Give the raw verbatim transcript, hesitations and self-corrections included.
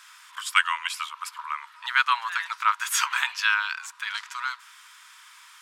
Oprócz tego myślę, że bez problemu. Nie wiadomo tak naprawdę, co będzie z tej lektury.